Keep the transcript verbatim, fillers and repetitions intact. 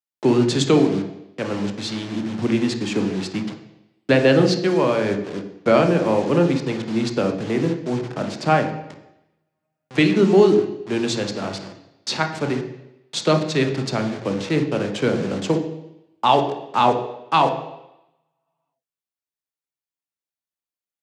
gået til stålet, kan man måske sige, i den politiske journalistik. Blandt andet skriver øh, børne- og undervisningsminister Pernille Rosenkrantz-Theil: "Hvilket mod, Nynne Sass Larsen. Tak for det. Stop til eftertanke for en chefredaktør eller to. Au, au, au."